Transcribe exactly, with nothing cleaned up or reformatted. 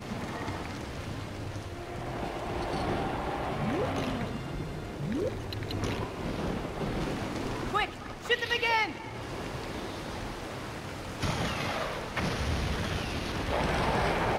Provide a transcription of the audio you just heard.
Quick, shoot them again!